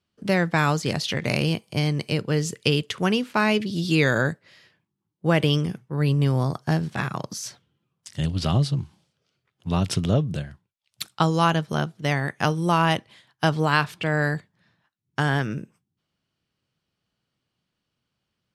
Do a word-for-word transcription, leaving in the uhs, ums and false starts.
their vows yesterday, and it was a twenty-five year wedding renewal of vows. It was awesome. Lots of love there. A lot of love there. A lot of laughter. Um,